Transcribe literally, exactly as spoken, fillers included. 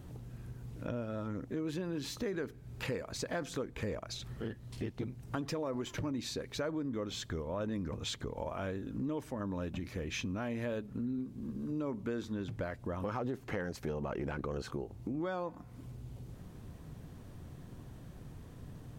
Uh, it was in a state of chaos, absolute chaos. It, it, Until I was twenty-six. I wouldn't go to school. I didn't go to school. I no formal education. I had n- no business background. Well, how did your parents feel about you not going to school? Well,